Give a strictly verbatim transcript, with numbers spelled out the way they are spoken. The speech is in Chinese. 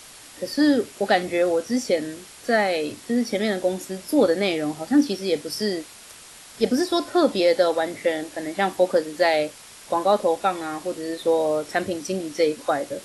可是我感觉我之前在就是前面的公司做的内容，好像其实也不是，也不是说特别的完全可能像 focus 在广告投放啊，或者是说产品经理这一块的。